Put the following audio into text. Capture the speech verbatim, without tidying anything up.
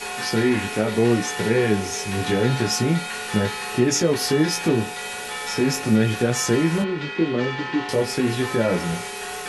isso aí, G T A dois, três, em diante, assim, né? Que esse é o sexto, sexto, né? G T A seis não tem mais do que só seis G T As, né?